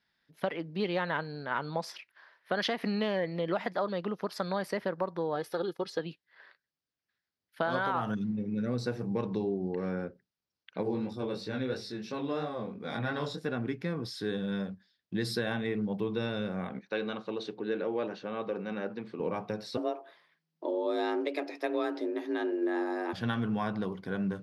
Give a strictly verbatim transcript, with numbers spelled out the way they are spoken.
فرق كبير يعني عن عن مصر. فأنا شايف إن إن الواحد أول ما ييجي له فرصة إن هو يسافر برضه هيستغل الفرصة دي. اه فأنا طبعا، ان إن انا اسافر برضو آه، اول ما اخلص يعني، بس ان شاء الله. انا انا اسافر امريكا، بس آه، لسه يعني الموضوع ده محتاج ان انا اخلص الكليه الاول عشان اقدر ان انا اقدم في القرعه بتاعت السفر. وامريكا بتحتاج وقت ان احنا ن- عشان اعمل معادله والكلام ده.